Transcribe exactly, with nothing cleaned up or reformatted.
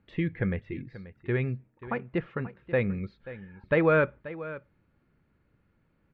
two committees, two committees doing, doing quite different, quite different things. things. They were they were